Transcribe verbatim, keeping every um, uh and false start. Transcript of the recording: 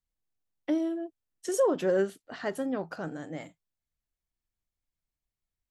哎，其实我觉得还真有可能呢。